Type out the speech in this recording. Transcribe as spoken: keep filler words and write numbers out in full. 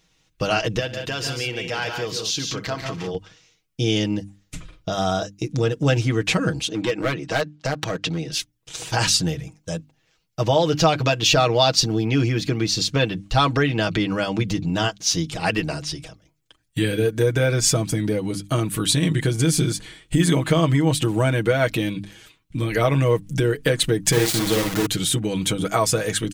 But I, that doesn't mean the guy feels super comfortable in uh, when when he returns and getting ready. That that part to me is fascinating. That of all the talk about Deshaun Watson, we knew he was going to be suspended. Tom Brady not being around, we did not see. I did not see coming. Yeah, that, that that is something that was unforeseen because this is he's going to come. He wants to run it back, and look, I don't know if their expectations are to go to the Super Bowl in terms of outside expectations.